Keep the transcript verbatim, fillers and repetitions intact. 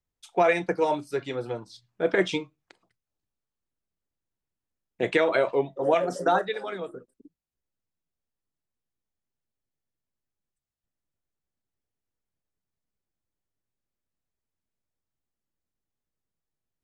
quarenta quilômetros daqui, mais ou menos. É pertinho. É que eu, eu, eu, eu moro na cidade e ele mora em outra.